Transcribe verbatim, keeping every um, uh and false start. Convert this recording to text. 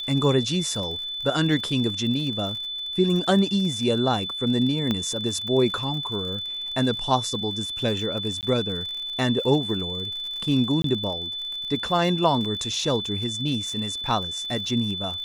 and Goregiso, the under-king of Geneva, feeling uneasy alike from the nearness of this boy-conqueror and the possible displeasure of his brother and overlord, King Gundebald, declined longer to shelter his niece in his palace at Geneva.